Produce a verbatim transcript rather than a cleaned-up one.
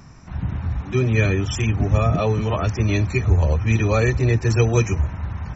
دنيا يصيبها أو امرأة ينكحها، وفي رواية يتزوجها.